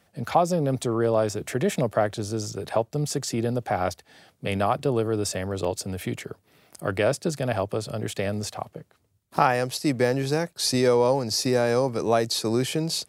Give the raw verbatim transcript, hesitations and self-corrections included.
and causing them to realize that traditional practices that helped them succeed in the past may not deliver the same results in the future. Our guest is going to help us understand this topic. Hi, I'm Steve Bandruzak, C O O and C I O of Light Solutions.